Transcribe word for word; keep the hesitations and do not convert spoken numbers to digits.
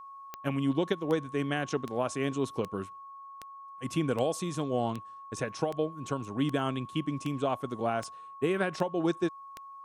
And when you look at the way that they match up with the Los Angeles Clippers, a team that all season long has had trouble in terms of rebounding, keeping teams off of the glass, they have had trouble with this